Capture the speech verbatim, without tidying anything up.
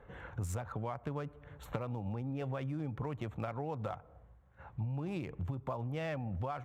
захватывать страну. Мы не воюем против народа. Мы выполняем важную